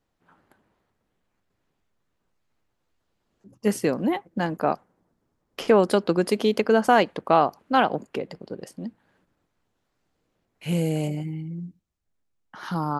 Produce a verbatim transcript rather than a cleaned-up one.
ですよね。なんか、今日ちょっと愚痴聞いてくださいとかなら OK ってことですね。へえ。